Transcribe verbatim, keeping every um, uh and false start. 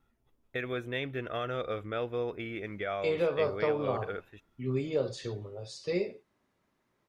It was named in honor of Melville E. Ingalls, Era a rattaular lluir al seu monestir